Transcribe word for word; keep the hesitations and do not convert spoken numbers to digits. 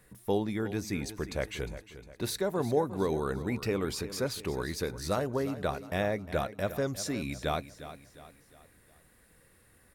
Foliar disease protection. Discover more grower and retailer success stories at xyway dot ag dot f m c dot com.